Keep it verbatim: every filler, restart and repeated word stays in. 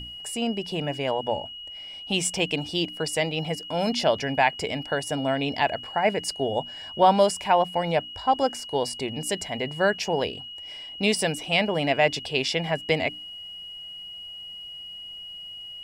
vaccine became available. He's taken heat for sending his own children back to in-person learning at a private school, while most California public school students attended virtually. Newsom's handling of education has been a